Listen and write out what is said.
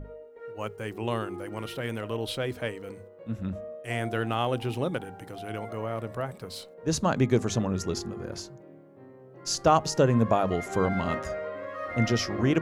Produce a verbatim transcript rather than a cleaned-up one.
what they've learned. They want to stay in their little safe haven, mm-hmm. and their knowledge is limited because they don't go out and practice. This might be good for someone who's listening to this. Stop studying the Bible for a month and just read